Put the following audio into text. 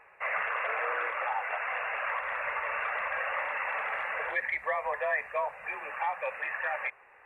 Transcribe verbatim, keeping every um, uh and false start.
Whiskey Bravo nine, Golf Zulu Alpha, please copy.